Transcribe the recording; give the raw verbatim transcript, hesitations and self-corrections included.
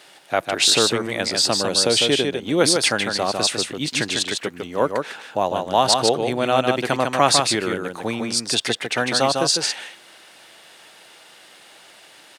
After serving as a summer associate in the U S Attorney's Office for the Eastern District of New York, while in law school, he went on to become a prosecutor in the Queens District Attorney's Office